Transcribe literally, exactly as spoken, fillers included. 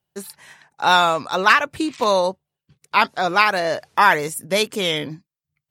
um, a lot of people, a lot of artists, they can